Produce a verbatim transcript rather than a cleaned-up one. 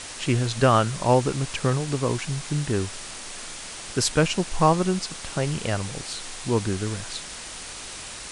she has done all that maternal devotion can do. The special providence of tiny animals will do the rest.